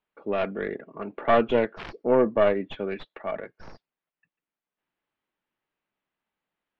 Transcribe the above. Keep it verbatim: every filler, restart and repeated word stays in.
collaborate on projects, or buy each other's products.